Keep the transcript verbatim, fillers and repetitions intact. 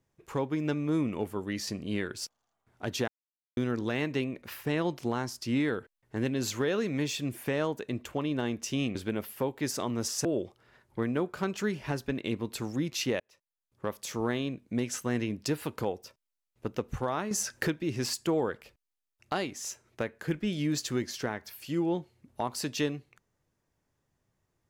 probing the moon over recent years. A Japanese lunar landing failed last year, and an Israeli mission failed in twenty nineteen. There's been a focus on the Pole, where no country has been able to reach yet. Rough terrain makes landing difficult, but the prize could be historic. Ice that could be used to extract fuel, oxygen,